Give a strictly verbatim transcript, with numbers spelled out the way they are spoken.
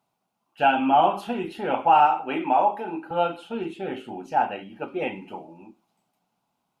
斩毛翠雀花为毛茛科翠雀属下的一个变种。